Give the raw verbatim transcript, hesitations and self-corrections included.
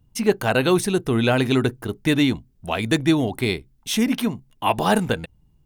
പ്രാദേശിക കരകൗശലത്തൊഴിലാളികളുടെ കൃത്യതയും വൈദഗ്ധ്യവും ഒക്കെ ശരിക്കും അപാരം തന്നെ.